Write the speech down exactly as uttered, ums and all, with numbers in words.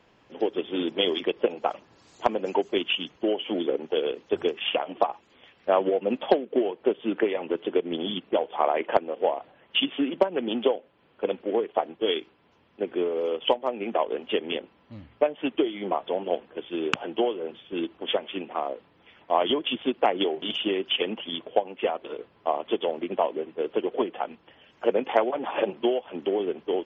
或者是没有一个政党，他们能够背弃多数人的这个想法。那我们透过各式各样的这个民意调查来看的话，其实一般的民众可能不会反对那个双方领导人见面，嗯，但是对于马总统，可是很多人是不相信他的啊，尤其是带有一些前提框架的啊这种领导人的这个会谈，可能台湾很多很多人都